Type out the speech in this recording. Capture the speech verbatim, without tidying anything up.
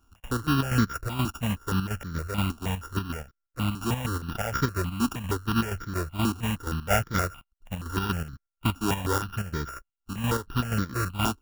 Everyone is content from making a very long video, and then after the moving the video to the movement and backlash and zooming. If you are watching this, you are playing a